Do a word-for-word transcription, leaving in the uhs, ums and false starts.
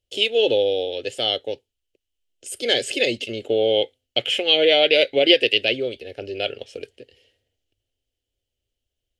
キーボードでさ、こう、好きな、好きな位置にこう、アクション割り割り割り当てて代用みたいな感じになるのそれって。